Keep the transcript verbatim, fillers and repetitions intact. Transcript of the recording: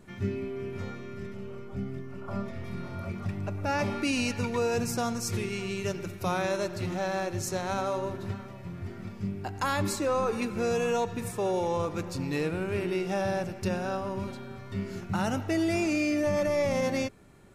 A backbeat, the word is on the street, and the fire that you had is out. I'm sure you heard it all before, but you never really had a doubt. I don't believe that any